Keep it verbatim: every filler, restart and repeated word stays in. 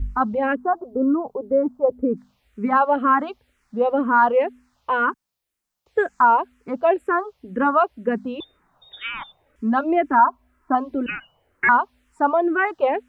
अभ्यासक दुनू उद्देश्य थिक व्यावहारिक, व्यवहार्य आ आ एकर संग द्रवक गति, नम्यता, संतुलन आ समन्वय के